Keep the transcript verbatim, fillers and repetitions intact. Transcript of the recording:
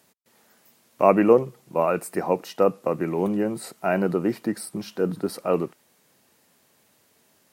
Babylon war als die Hauptstadt Babyloniens eine der wichtigsten Städte des Altertums.